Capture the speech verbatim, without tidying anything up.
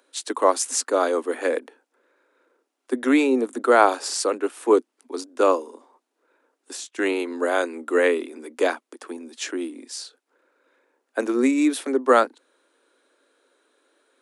stretched across the sky overhead. The green of the grass underfoot was dull. The stream ran grey in the gap between the trees, and the leaves from the branch